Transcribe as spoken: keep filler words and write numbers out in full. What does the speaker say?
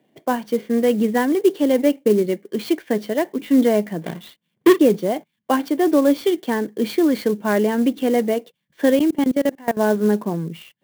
Bahçesinde gizemli bir kelebek belirip ışık saçarak uçuncaya kadar. Bir gece bahçede dolaşırken ışıl ışıl parlayan bir kelebek sarayın pencere pervazına konmuş.